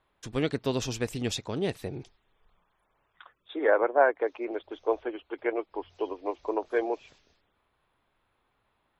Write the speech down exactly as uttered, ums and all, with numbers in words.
Supoño que todos os veciños se coñecen. Sí, a verdade é que aquí nestes concellos pequenos, pois todos nos conocemos